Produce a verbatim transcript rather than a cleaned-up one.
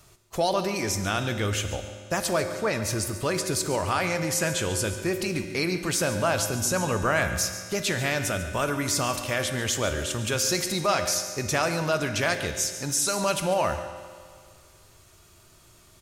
Quality is non-negotiable. That's why Quince is the place to score high-end essentials at fifty to eighty percent less than similar brands. Get your hands on buttery soft cashmere sweaters from just sixty bucks, Italian leather jackets, and so much more.